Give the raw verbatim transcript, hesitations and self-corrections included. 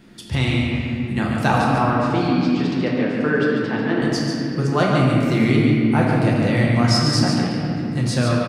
paying, you know, one thousand dollar fees just to get there first in ten minutes. With Lightning, in theory, I could get there in less than a second. And so